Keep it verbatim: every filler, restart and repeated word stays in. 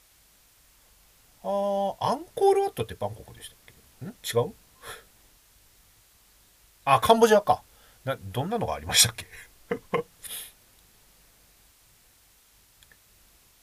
あー、アンコールワットってバンコクでしたっけ？ん違う？あ、カンボジアか。な、どんなのがありましたっけ？